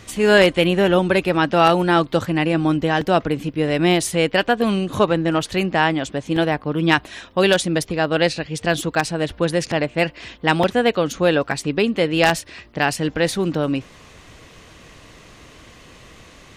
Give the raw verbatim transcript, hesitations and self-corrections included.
Ha sido detenido el hombre que mató a una octogenaria en Monte Alto a principio de mes. Se trata de un joven de unos treinta años, vecino de A Coruña. Hoy los investigadores registran su casa después de esclarecer la muerte de Consuelo, casi veinte días tras el presunto homicidio.